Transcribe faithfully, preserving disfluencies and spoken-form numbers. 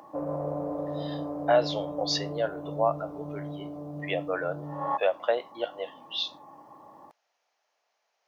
Azon enseigna le droit à Montpellier, puis à Bologne, peu après Irnerius.